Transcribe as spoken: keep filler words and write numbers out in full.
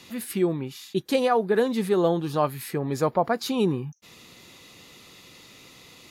filmes. E quem é o grande vilão dos nove filmes? É o Palpatine.